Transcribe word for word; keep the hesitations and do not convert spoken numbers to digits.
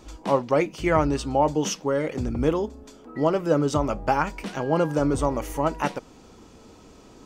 are right here on this marble square in the middle. One of them is on the back and one of them is on the front at the